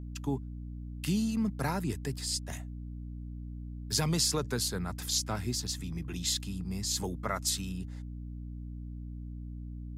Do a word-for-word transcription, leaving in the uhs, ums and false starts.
kým právě teď jste. Zamyslete se nad vztahy se svými blízkými, svou prací,